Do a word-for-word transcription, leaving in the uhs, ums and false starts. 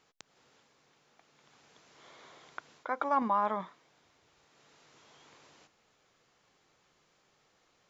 как ламару